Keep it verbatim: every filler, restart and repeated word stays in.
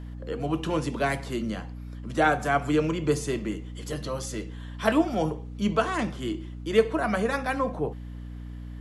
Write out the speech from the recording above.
mu butunzi bwa Kenya byavuye muri B C B ibyo byose hari umuntu ibanki irekura amahera ngana uko